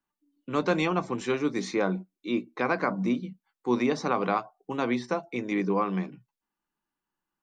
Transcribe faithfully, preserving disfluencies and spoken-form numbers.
No tenia una funció judicial i cada cabdill podia celebrar una vista individualment.